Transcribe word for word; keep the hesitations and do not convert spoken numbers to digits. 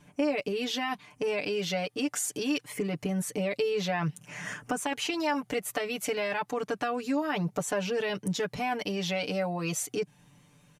AirAsia, AirAsia X и Philippines AirAsia. По сообщениям представителя аэропорта Таоюань, пассажиры Japan Asia Airways и